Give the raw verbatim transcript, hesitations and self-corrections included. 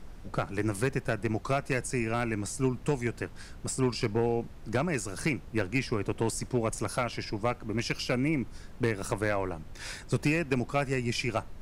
לנווט את הדמוקרטיה הצעירה למסלול טוב יותר, מסלול שבו גם האזרחים ירגישו את אותו סיפור הצלחה ששווק במשך שנים ברחבי העולם. זאת תהיה דמוקרטיה ישירה.